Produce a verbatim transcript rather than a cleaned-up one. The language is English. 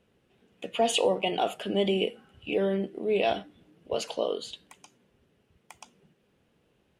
The press organ of Committee Uria was closed.